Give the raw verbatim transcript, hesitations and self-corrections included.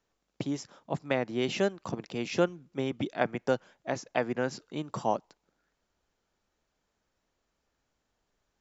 piece of mediation communication may be admitted as evidence in court.